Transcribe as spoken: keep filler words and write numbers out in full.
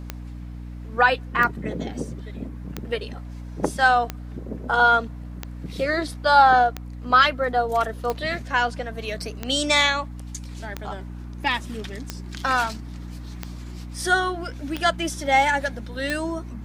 right after this video. So, um, here's the my Brita water filter. Kyle's gonna videotape me now. Sorry for uh, the fast movements. Um, so we got these today. I got the blue